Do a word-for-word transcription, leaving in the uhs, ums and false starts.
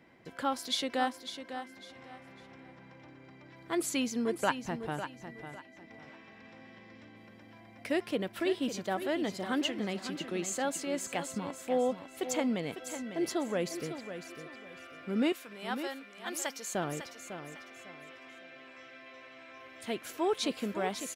of caster sugar, caster sugar, and season with, and black, season pepper. with black pepper. Cook in a preheated a oven at one hundred eighty degrees Celsius, gas mark four, for ten minutes, for ten minutes until roasted. Until roasted. Remove from the Remove oven from the and set aside. Set aside. Take four chicken breasts